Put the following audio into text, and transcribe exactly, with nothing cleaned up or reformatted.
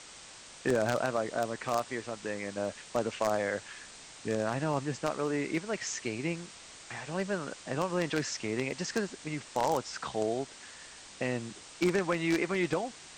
Yeah, have, have like have a coffee or something and uh, by the fire. Yeah, I know. I'm just not really even like skating. I don't even I don't really enjoy skating. It just because when you fall, it's cold, and even when you even when you don't